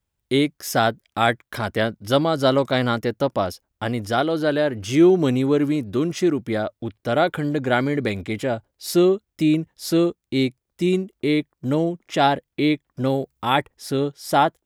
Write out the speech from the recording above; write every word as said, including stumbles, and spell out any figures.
एक सात आठ खात्यांत जमा जालो काय ना तें तपास, आनी जालो जाल्यार जीयो मनी वरवीं दोनशें रुपया उत्तराखंड ग्रामीण बँकेच्या स तीन स एक तीन एक णव चार एक णव आठ स सात